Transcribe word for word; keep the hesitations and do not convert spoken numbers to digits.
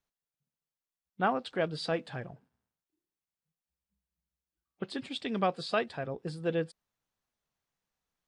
Now let's grab the site title. What's interesting about the site title is that it's